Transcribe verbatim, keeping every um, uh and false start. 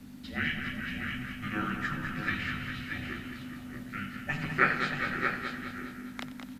There are two conditions. What's the facts?